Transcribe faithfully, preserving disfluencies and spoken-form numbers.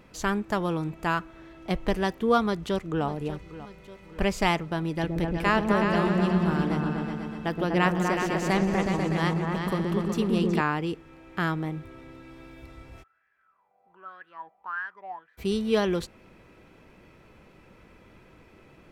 santa volontà e per la tua maggior gloria. Preservami dal peccato e da ogni male. La tua grazia sia sempre con me e con tutti i miei cari. Amen. Gloria al Padre, al Figlio e allo Spirito